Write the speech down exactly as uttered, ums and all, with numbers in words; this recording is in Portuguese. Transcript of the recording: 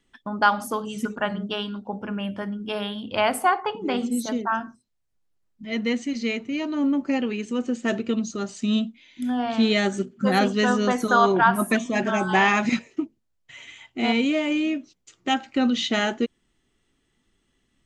não dá um sorriso para Sim, ninguém, não cumprimenta ninguém. Essa é a desse tendência, jeito. tá? É desse jeito. E eu não, não quero isso. Você sabe que eu não sou assim, É, que às, você às sempre foi vezes uma eu pessoa sou pra uma pessoa cima, né? agradável. É, e aí tá ficando chato.